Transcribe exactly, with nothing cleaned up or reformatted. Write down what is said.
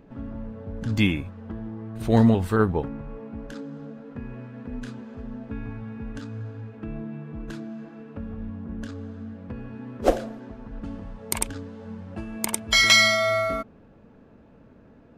D. Formal verbal.